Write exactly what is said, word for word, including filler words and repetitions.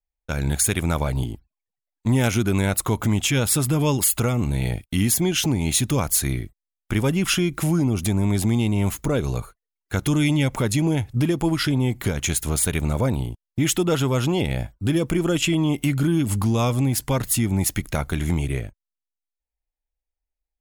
соревнований. Неожиданный отскок мяча создавал странные и смешные ситуации, приводившие к вынужденным изменениям в правилах, которые необходимы для повышения качества соревнований и, что даже важнее, для превращения игры в главный спортивный спектакль в мире.